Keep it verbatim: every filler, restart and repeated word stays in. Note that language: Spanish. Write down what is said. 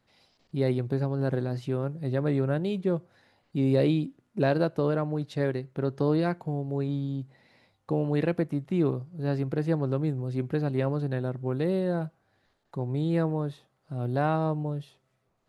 Y ahí empezamos la relación. Ella me dio un anillo y de ahí, la verdad, todo era muy chévere, pero todo era como muy, como muy repetitivo. O sea, siempre hacíamos lo mismo, siempre salíamos en el arboleda, comíamos, hablábamos.